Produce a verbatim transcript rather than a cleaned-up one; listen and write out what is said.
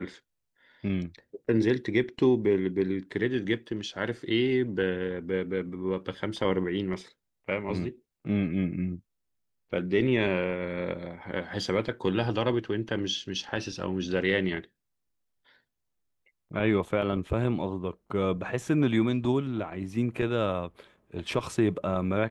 ألف. إمم. نزلت جِبته بال بالcredit جِبت مش عارف إيه ب ب ب ب بخمسة وأربعين مثلًا، فاهم إمم. قصدي؟ إمم، إمم، إمم. فالدنيا ح حساباتك كلّها ضربت وأنت مش مش حاسس أو مش دريان يعني. أيوه فعلًا فاهم قصدك، باحس إن اليومين دول عايزين كده الشخص يبقى مرك